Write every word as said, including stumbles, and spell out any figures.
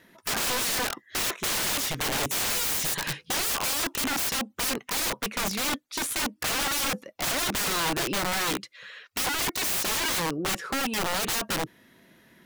You're all getting so burnt out because you're just like battling with everybody that you meet. But you're deciding with who you meet up and